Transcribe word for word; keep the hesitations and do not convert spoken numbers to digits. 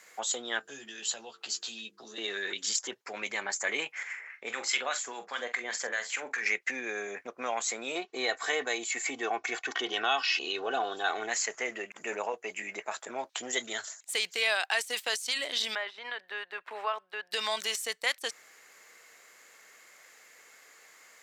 renseigner un peu, de savoir qu'est-ce qui pouvait euh, exister pour m'aider à m'installer. Et donc c'est grâce au point d'accueil installation que j'ai pu euh, donc me renseigner. Et après, bah, il suffit de remplir toutes les démarches. Et voilà, on a on a cette aide de, de l'Europe et du département qui nous aide bien. Ça a été euh, assez facile, j'imagine, de, de pouvoir de demander cette aide.